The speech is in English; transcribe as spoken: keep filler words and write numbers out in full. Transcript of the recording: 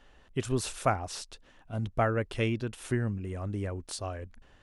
It was fast and barricaded firmly on the outside.